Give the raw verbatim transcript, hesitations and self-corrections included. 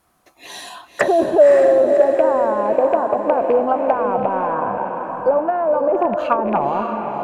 คือจ๊ะจ๋า จ๊ะจ๋าต้องแบบเรียงลำดับอะ แล้วงานเราไม่สำคัญเหรอ?